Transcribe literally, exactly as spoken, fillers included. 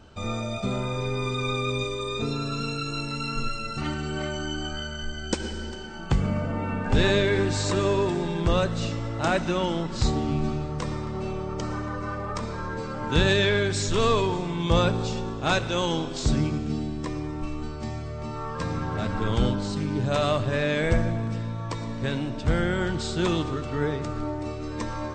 There's so much I don't see. There's so much I don't see. I don't see how hair can turn silver gray.